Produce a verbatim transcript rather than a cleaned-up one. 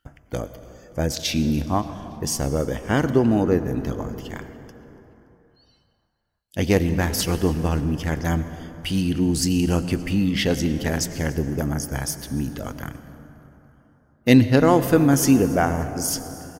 داد و از چینی ها به سبب هر دو مورد انتقاد کرد. اگر این بحث را دنبال می کردم، پیروزی را که پیش از این کسب کرده بودم از دست می دادم. انحراف مسیر بحث